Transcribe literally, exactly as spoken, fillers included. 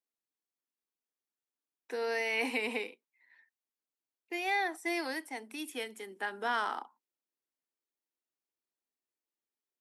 对，对呀，所以我就讲地铁很简单吧。